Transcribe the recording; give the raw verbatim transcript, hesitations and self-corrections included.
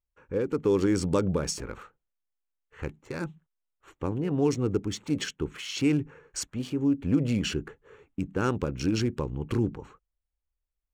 Это тоже из блокбастеров. Хотя вполне можно допустить, что в щель спихивают людишек, и там под жижей полно трупов.